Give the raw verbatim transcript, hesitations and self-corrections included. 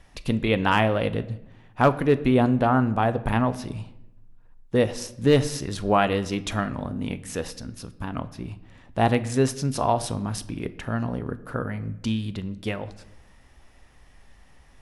It can be annihilated. How could it be undone by the penalty? This, this is what is eternal in the existence of penalty. That existence also must be eternally recurring deed and guilt.